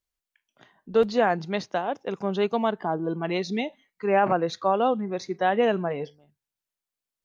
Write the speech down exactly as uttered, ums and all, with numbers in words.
Dotze anys més tard, el Consell Comarcal del Maresme creava l'Escola Universitària del Maresme.